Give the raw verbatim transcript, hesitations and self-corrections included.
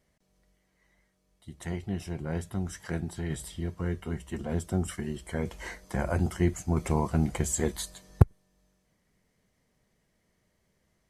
Die technische Leistungsgrenze ist hierbei durch die Leistungsfähigkeit der Antriebsmotoren gesetzt.